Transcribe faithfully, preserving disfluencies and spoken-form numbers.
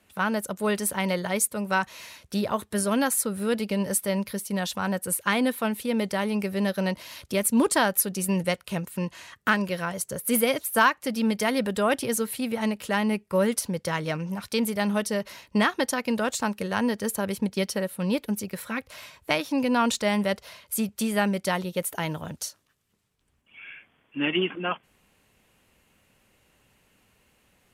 Schwanitz, obwohl das eine Leistung war, die auch besonders zu würdigen ist, denn Christina Schwanitz ist eine von vier Medaillengewinnerinnen, die als Mutter zu diesen Wettkämpfen angereist ist. Sie selbst sagte, die Medaille bedeute ihr so viel wie eine kleine Goldmedaille. Nachdem sie dann heute Nachmittag in Deutschland gelandet ist, habe ich mit ihr telefoniert und sie gefragt, welchen genauen Stellenwert sie dieser Medaille jetzt einräumt. Na, die ist nach